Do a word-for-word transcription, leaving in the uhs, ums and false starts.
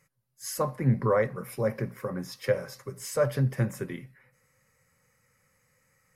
Something bright reflected from his chest with such intensity